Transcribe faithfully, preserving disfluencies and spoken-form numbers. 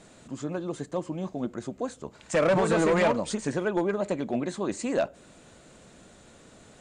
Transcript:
de los Estados Unidos con el presupuesto. Cerremos el gobierno. Sí, se cierra el gobierno hasta que el Congreso decida.